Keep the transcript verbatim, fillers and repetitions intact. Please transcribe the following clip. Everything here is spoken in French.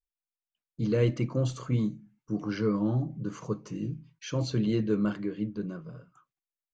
Il a été construit pour Jehan de Frotté, chancelier de Marguerite de Navarre.